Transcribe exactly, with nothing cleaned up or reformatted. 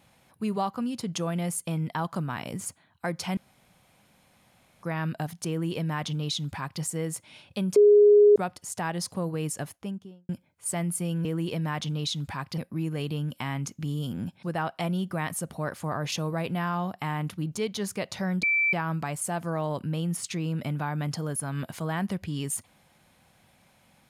We welcome you to join us in Alchemize, our ten program of daily imagination practices in disrupt status quo ways of thinking, sensing, daily imagination practice, relating, and being. Without any grant support for our show right now, and we did just get turned down by several mainstream environmentalism philanthropies,